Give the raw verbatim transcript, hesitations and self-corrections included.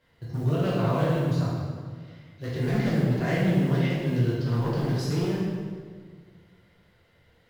كانت مجرد عوامل مساعدة، لكنها كانت بتعاني من واحد من الاضطرابات النفسية